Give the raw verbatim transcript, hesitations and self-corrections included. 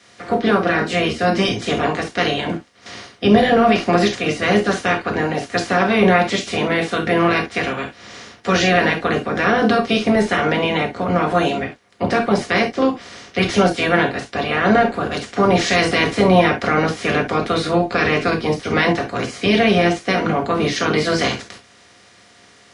Kuplja obrađuje i izvodi Cijevan Gasparijan. Imena novih muzičkih zvezda svakodnevno iskrsavaju i najčešće imaju sudbinu leptirova. Požive nekoliko dana dok ih ne zameni neko novo ime. U takvom svetlu, ličnost Ivana Gasparijana, koja već punih šest decenija pronosi lepotu zvuka retkog instrumenta koji svira, jeste mnogo više od izuzetka.